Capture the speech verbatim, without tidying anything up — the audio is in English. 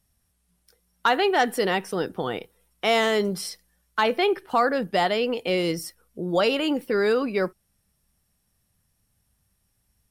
I think that's an excellent point. And I think part of betting is wading through your